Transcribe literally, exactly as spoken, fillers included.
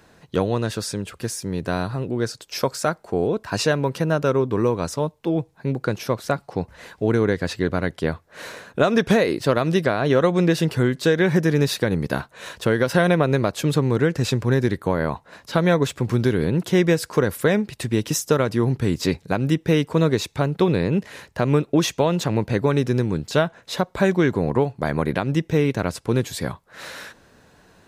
영원하셨으면 좋겠습니다. 한국에서도 추억 쌓고 다시 한번 캐나다로 놀러가서 또 행복한 추억 쌓고 오래오래 가시길 바랄게요. 람디페이, 저 람디가 여러분 대신 결제를 해드리는 시간입니다. 저희가 사연에 맞는 맞춤 선물을 대신 보내드릴 거예요. 참여하고 싶은 분들은 케이비에스 쿨 에프엠, 비투비의 키스더 라디오 홈페이지 람디페이 코너 게시판 또는 단문 오십 원, 장문 백 원이 드는 문자 샵 팔구일공으로 말머리 람디페이 달아서 보내주세요.